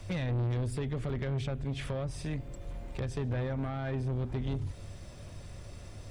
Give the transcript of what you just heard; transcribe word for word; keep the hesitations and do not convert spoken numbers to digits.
É, eu sei que eu falei que ia rushar Twitch Force, que essa ideia, mas eu vou ter que